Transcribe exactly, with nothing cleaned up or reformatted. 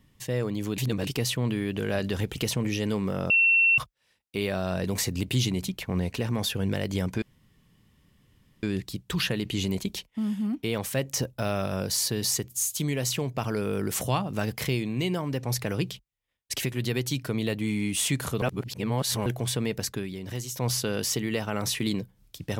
fait au niveau de l'application du, de la de réplication du génome. Euh, et euh, donc c'est de l'épigénétique. On est clairement sur une maladie un peu euh, qui touche à l'épigénétique. Mm-hmm. Et en fait, euh, ce, cette stimulation par le, le froid va créer une énorme dépense calorique. Ce qui fait que le diabétique, comme il a du sucre dans la peau, sans le consommer parce qu'il y a une résistance cellulaire à l'insuline qui permet